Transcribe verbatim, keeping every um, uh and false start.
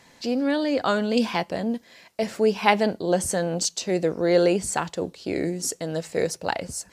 generally only happen if we haven't listened to the really subtle cues in the first place.